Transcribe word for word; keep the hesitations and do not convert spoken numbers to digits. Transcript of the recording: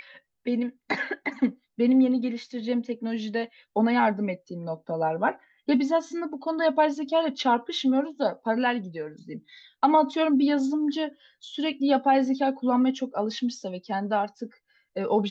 benim benim yeni geliştireceğim teknolojide ona yardım ettiğim noktalar var. Ya biz aslında bu konuda yapay zeka ile çarpışmıyoruz da paralel gidiyoruz diyeyim. Ama atıyorum bir yazılımcı sürekli yapay zeka kullanmaya çok alışmışsa ve kendi artık e,